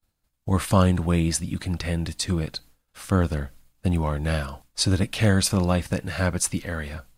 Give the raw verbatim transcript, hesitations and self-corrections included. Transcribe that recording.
or find ways that you can tend to it further than you are now, so that it cares for the life that inhabits the area